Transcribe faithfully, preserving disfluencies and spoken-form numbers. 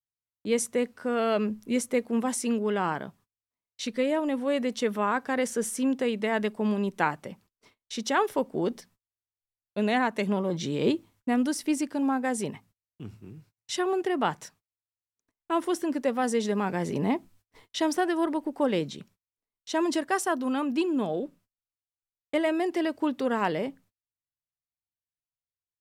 este că este cumva singulară și că ei au nevoie de ceva care să simtă ideea de comunitate. Și ce am făcut în era tehnologiei, ne-am dus fizic în magazine. Uh-huh. Și am întrebat. Am fost în câteva zeci de magazine și am stat de vorbă cu colegii. Și am încercat să adunăm din nou elementele culturale